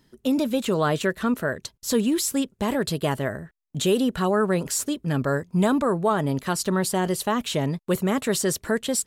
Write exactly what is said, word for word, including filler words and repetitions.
Individualize your comfort so you sleep better together. J D Power ranks Sleep Number number one in customer satisfaction with mattresses purchased